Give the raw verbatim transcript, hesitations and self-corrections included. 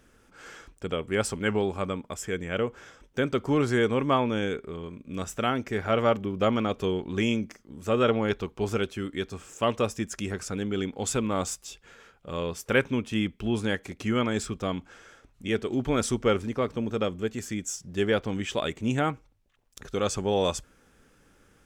Teda ja som nebol, hádam, asi ani Jaro. Tento kurz je normálne na stránke Harvardu, dáme na to link, zadarmo je to k pozretiu, je to fantastických, ak sa nemýlim, osemnásť uh, stretnutí, plus nejaké Q and A sú tam. Je to úplne super, vznikla k tomu teda v dvetisícdeväť vyšla aj kniha, ktorá sa volala